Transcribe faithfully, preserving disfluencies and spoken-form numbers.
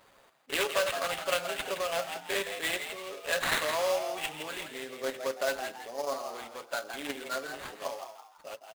Eu, particularmente, pra mim, o estrogonofe perfeito é só os molhos mesmo. Não gosto de botar azeitona, não gosto de botar milho, nada disso não.